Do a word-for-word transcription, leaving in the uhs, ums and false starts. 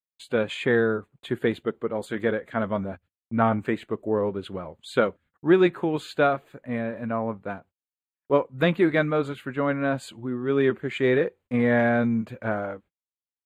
uh, share to Facebook, but also get it kind of on the non-Facebook world as well. So really cool stuff and, and all of that. Well, thank you again, Moses, for joining us. We really appreciate it. And uh,